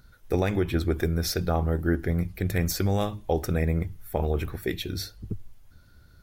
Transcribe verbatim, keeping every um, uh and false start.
The languages within this Sidamo grouping contain similar, alternating phonological features.